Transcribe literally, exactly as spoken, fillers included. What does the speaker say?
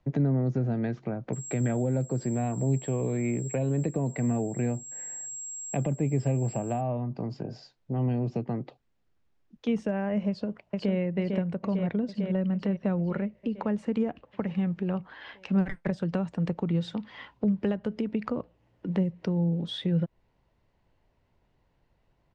realmente no me gusta esa mezcla porque mi abuela cocinaba mucho y realmente como que me aburrió. Aparte de que es algo salado, entonces no me gusta tanto. Quizá es eso, que de tanto comerlo simplemente te aburre. ¿Y cuál sería, por ejemplo, que me resulta bastante curioso, un plato típico de tu ciudad?